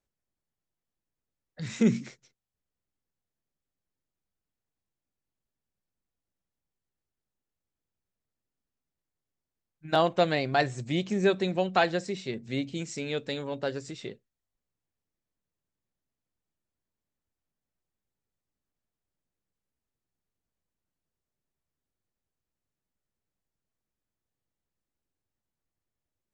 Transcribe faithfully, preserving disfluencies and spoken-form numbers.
Não também, mas Vikings eu tenho vontade de assistir. Vikings, sim, eu tenho vontade de assistir.